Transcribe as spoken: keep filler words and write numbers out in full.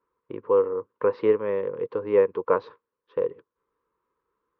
y por recibirme estos días en tu casa. En serio.